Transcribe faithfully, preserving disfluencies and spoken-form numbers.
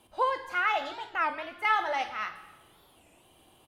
พูดช้าอย่างนี้ไปตามแมเนเจอร์มาเลยค่ะ